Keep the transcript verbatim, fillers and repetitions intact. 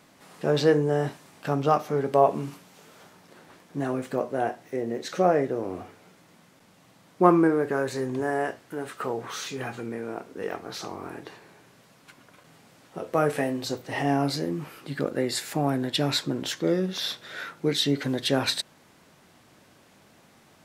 goes in there, comes up through the bottom. Now we've got that in its cradle. One mirror goes in there, and of course you have a mirror at the other side. At both ends of the housing you've got these fine adjustment screws which you can adjust